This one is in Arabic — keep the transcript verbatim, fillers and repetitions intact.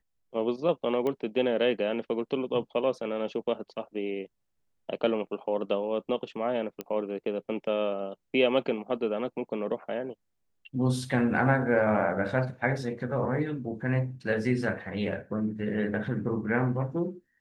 ما بالظبط، انا قلت الدنيا رايقه يعني، فقلت له طب خلاص انا انا اشوف واحد صاحبي اكلمه في الحوار ده واتناقش معاه يعني في الحوار ده كده. فانت في اماكن محدده هناك ممكن نروحها يعني؟ بص، كان أنا جا- دخلت في حاجة زي كده قريب وكانت لذيذة الحقيقة. كنت داخل بروجرام برضه،